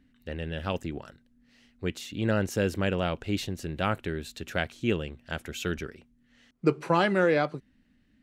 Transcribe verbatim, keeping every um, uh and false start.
than in a healthy one, which Yinan says might allow patients and doctors to track healing after surgery. The primary application